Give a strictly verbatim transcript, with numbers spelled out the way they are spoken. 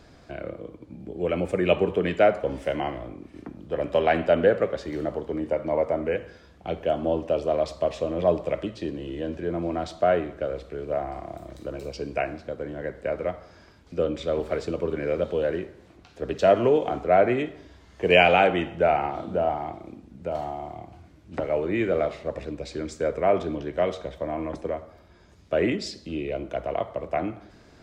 Volem oferir l'oportunitat, com fem durant tot l'any també, però que sigui una oportunitat nova també, a que moltes de les persones el trepitgin i entrin en un espai que després de, de més de cent anys que tenim aquest teatre, doncs ofereixin l'oportunitat de poder-hi trepitjar-lo, entrar-hi, crear l'hàbit de, de, de, de gaudir de les representacions teatrals i musicals que es fan al nostre país i en català. Per tant,